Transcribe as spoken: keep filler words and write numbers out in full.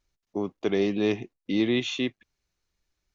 o trailer Iriship